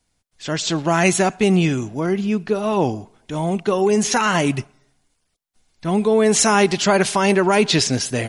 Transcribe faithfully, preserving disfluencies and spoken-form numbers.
Starts to rise up in you. Where do you go? Don't go inside. Don't go inside to try to find a righteousness there.